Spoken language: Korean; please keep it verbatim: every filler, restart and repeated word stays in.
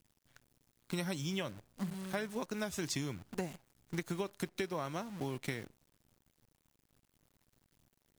그냥 한 이 년 음. 할부가 끝났을 즈음. 네. 근데 그것 그때도 아마 뭐 이렇게